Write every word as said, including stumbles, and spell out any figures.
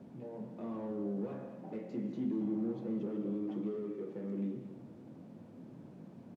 Uh, what activity do you most enjoy doing together with your family?